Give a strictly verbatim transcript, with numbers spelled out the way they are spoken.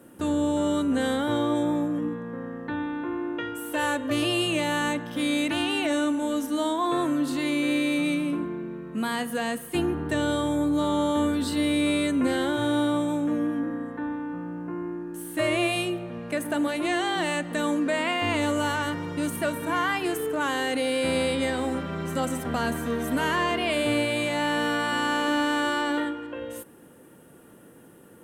Tu não sabia que iríamos longe, mas assim tão longe não. Sei que esta manhã é tão bela e os seus raios clareiam os nossos passos na areia.